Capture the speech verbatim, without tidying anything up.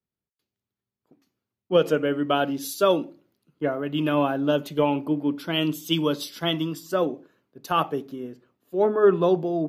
What's up, everybody? So, you already know I love to go on Google Trends, see what's trending. So, the topic is former Lobo